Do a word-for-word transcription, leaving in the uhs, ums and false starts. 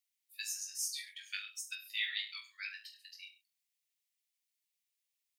physicist who develops the theory of relativity.